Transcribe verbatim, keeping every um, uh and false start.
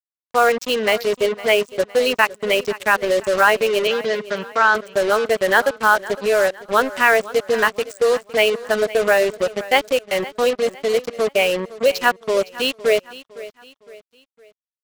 Quarantine measures in place for fully vaccinated travelers arriving in England from France for longer than other parts of Europe. One Paris diplomatic source claimed some of the rows were pathetic and pointless political games, which have caused deep rifts.